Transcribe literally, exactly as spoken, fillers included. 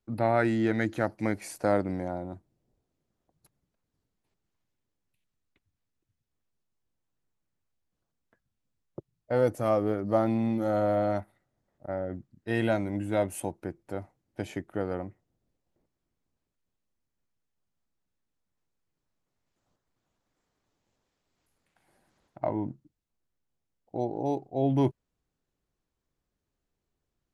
Daha iyi yemek yapmak isterdim yani. Evet abi ben eee, eee, eğlendim. Güzel bir sohbetti. Teşekkür ederim. Abi, o, o, oldu.